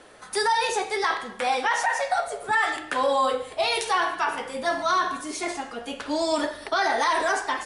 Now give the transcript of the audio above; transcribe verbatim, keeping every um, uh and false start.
Tu dois lui jeter la poubelle. Va chercher ton petit frère à l'école. Et tu n'as pas fait tes devoirs, puis tu cherches à côté cours. Oh là là, range ta